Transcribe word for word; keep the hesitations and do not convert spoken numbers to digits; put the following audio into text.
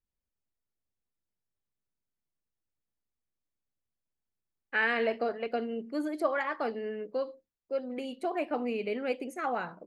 À, lại còn lại còn cứ giữ chỗ đã, còn có có đi chốt hay không thì đến lúc đấy tính sau à?